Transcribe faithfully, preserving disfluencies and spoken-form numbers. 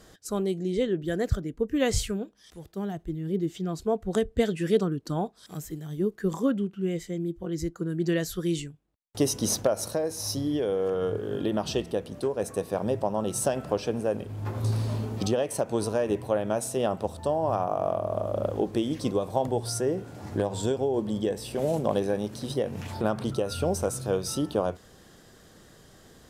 sans négliger le bien-être des populations. Pourtant, la pénurie de financement pourrait perdurer dans le temps, un scénario que redoute le F M I pour les économies de la sous-région. Qu'est-ce qui se passerait si euh, les marchés de capitaux restaient fermés pendant les cinq prochaines années ? Je dirais que ça poserait des problèmes assez importants à, aux pays qui doivent rembourser leurs euro-obligations dans les années qui viennent. L'implication, ça serait aussi qu'il y aurait